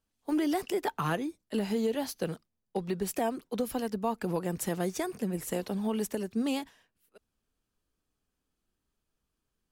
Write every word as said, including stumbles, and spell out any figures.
Hon blir lätt lite arg eller höjer rösten och blir bestämd, och då faller jag tillbaka och vågar inte säga vad jag egentligen vill säga, utan håller istället med.